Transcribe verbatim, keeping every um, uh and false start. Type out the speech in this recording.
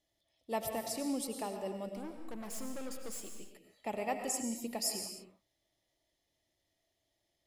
L'abstracció musical del motiu com a símbol específic, carregat de significació.